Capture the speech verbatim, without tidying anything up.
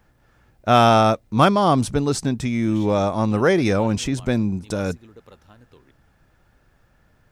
Uh, my mom's been listening to you uh, on the radio, and she's been uh,